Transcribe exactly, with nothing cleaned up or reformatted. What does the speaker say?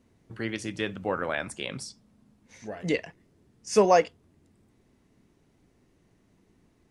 previously did the Borderlands games. Right. Yeah. So, like,